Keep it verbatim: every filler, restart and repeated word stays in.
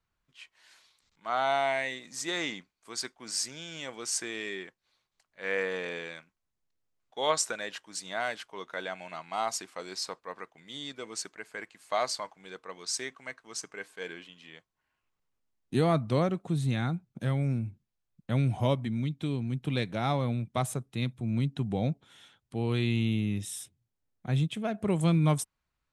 Mas e aí? Você cozinha? Você é, gosta, né, de cozinhar, de colocar ali a mão na massa e fazer sua própria comida? Você prefere que façam a comida pra você? Como é que você prefere hoje em dia? Eu adoro cozinhar, é um, é um hobby muito, muito legal, é um passatempo muito bom, pois a gente vai provando novos